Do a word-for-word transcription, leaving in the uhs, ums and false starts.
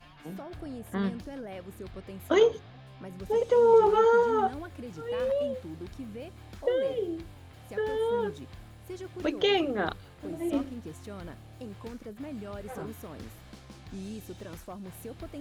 Só o conhecimento hum. eleva o seu potencial. Oi? Mas você Oi, tem o direito de não acreditar Oi. em tudo o que vê ou lê. Se aprofunde, seja curioso, pois só quem questiona encontra as melhores soluções. E isso transforma o seu potencial